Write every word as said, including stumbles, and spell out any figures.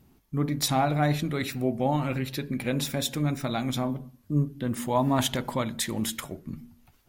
Nur die zahlreichen durch Vauban errichteten Grenzfestungen verlangsamten den Vormarsch der Koalitionstruppen.